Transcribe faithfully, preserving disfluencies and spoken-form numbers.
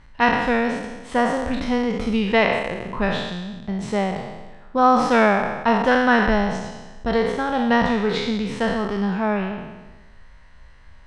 At first, Cecil pretended to be vexed at the question, and said, "Well, sir, I've done my best, but it's not a matter which can be settled in a hurry."